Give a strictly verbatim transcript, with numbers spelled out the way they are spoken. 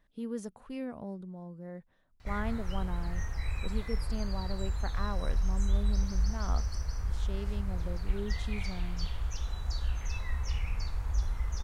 He was a queer old Mulgar, blind of one eye, but he could stand wide awake for hours, mumbling in his mouth the shaving of the blue cheese rind.